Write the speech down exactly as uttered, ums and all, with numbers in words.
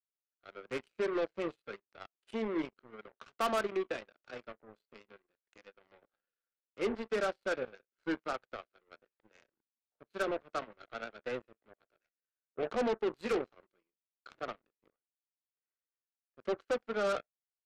あの、歴戦の選手といった筋肉の塊みたいな体格をしているんですけれども、演じてらっしゃるスーツアクターさんがですね、こちらの方もなかなか伝説の方で、岡本二郎さんという方なんですよ。特撮が